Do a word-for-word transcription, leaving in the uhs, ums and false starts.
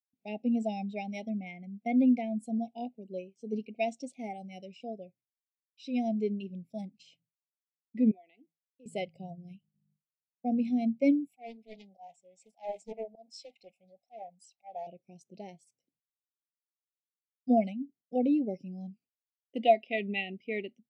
wrapping his arms around the other man and bending down somewhat awkwardly so that he could rest his head on the other's shoulder. Shion didn't even flinch. "Good morning," he said calmly. From behind thin, framed reading glasses, his eyes never once shifted from the plans spread out across the desk. "Morning. What are you working on?" The dark-haired man peered at the